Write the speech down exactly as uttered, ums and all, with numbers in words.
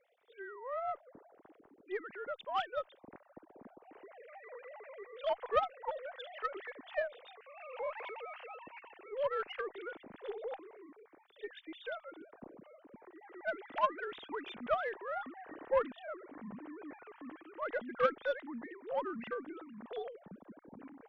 Water turbulent flow.